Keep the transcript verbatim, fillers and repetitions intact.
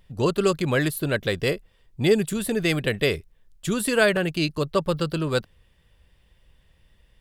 గోతిలోకి మళ్ళిస్తున్నట్లయితే, నేను చూసినదేమిటంటే, చూసి రాయడానికి కొత్త పద్ధతులు వెతక